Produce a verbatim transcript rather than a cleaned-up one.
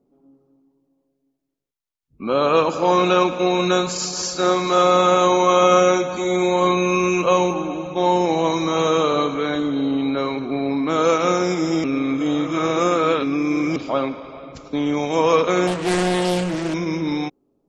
ما خلقنا السماوات والأرض وما بينهما إلا بالحق وأجل